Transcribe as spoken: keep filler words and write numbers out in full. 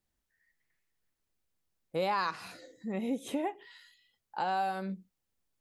Ja, weet je. Um,